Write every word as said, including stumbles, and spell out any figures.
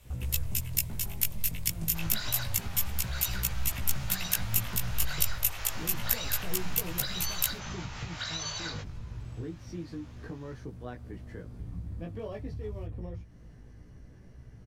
Late season commercial blackfish trip. Now, Bill, I can stay on a commercial.